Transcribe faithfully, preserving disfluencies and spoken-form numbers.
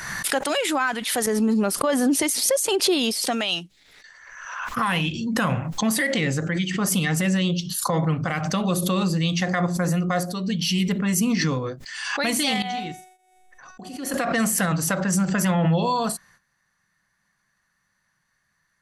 fica tão enjoado de fazer as mesmas coisas. Não sei se você sente isso também. Ai, então, com certeza, porque, tipo assim, às vezes a gente descobre um prato tão gostoso, a gente acaba fazendo quase todo dia e depois enjoa. Pois Mas, é. me diz, o que que você tá pensando? Você tá pensando em fazer um almoço?